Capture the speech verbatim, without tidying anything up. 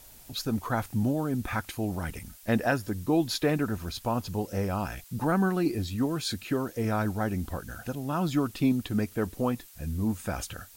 helps them craft more impactful writing. And as the gold standard of responsible A I, Grammarly is your secure A I writing partner that allows your team to make their point and move faster.